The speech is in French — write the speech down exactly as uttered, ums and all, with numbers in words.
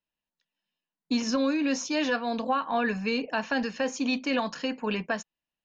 Ils ont eu le siège avant droit enlevé afin de faciliter l'entrée pour les passagers.